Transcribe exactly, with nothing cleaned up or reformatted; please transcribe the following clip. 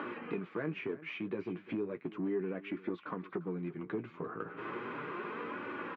In friendship, she doesn't feel like it's weird. It actually feels comfortable and even good for her.